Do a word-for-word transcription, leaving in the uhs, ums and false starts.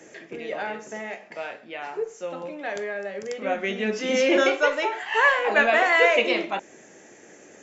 We are back. But yeah, so talking like we are like radio, we are radio D J or something. Hi, we're back.